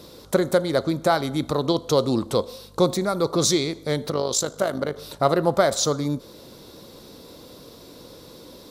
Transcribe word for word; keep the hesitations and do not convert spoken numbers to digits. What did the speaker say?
trentamila quintali di prodotto adulto. Continuando così, entro settembre avremo perso l'intero